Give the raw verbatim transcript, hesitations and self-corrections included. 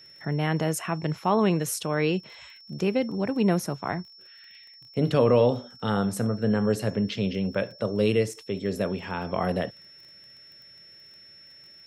Hernandez have been following this story. David, what do we know so far? In total, um, some of the numbers have been changing, but the latest figures that we have are that